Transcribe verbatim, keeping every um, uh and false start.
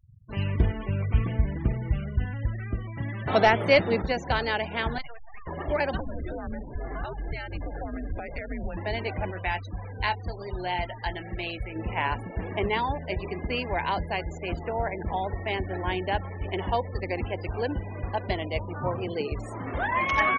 Well, that's it. We've just gotten out of Hamlet. It was an incredible performance, outstanding performance by everyone. Benedict Cumberbatch absolutely led an amazing cast. And now, as you can see, we're outside the stage door, and all the fans are lined up in hopes that they're going to catch a glimpse of Benedict before he leaves.